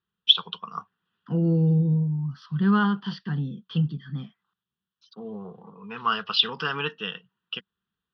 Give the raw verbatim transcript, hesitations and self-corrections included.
したことかな。おお、それは確かに転機だね。そうね、まあ、やっぱ仕事辞めるって、け